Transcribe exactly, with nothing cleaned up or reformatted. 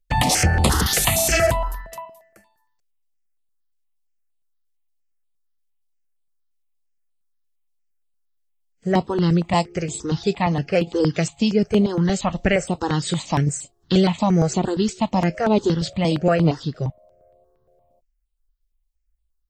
La polémica actriz mexicana Kate del Castillo tiene una sorpresa para sus fans, en la famosa revista para caballeros Playboy México.